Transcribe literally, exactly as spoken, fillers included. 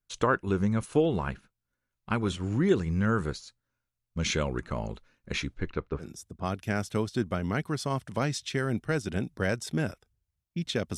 start living a full life. I was really nervous," Michelle recalled as she picked up the... The podcast hosted by Microsoft Vice Chair and President Brad Smith. Each episode